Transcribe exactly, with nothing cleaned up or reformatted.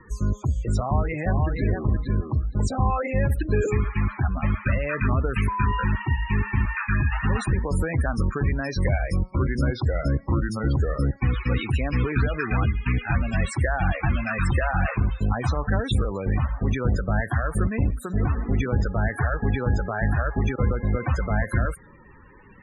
It's all you have to do. It's all you have to do. I'm a bad motherfucker. Most people think I'm a pretty nice guy. Pretty nice guy. Pretty nice guy. But you can't please everyone. I'm a nice guy. I'm a nice guy. I sell cars for a living. Would you like to buy a car for me? For me? Would you like to buy a car? Would you like to buy a car? Would you like to, like to buy a car?